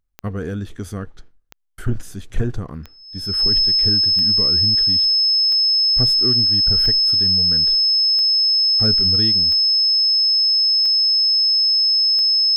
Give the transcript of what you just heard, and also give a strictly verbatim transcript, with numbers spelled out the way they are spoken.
Aber ehrlich gesagt, fühlt es sich kälter an. Diese feuchte Kälte, die überall hinkriecht, passt irgendwie perfekt zu dem Moment. Halb im Regen.